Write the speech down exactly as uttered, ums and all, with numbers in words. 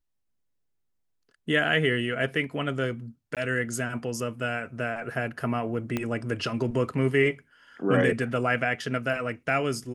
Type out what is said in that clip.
Yeah, I hear you. I think one of the better examples of that that had come out would be like the Jungle Book movie when they Right. did the live action of that. Like that was